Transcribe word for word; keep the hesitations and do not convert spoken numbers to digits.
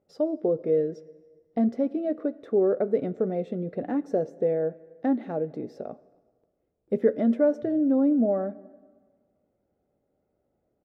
Soulbook is, and taking a quick tour of the information you can access there and how to do so. If you're interested in knowing more,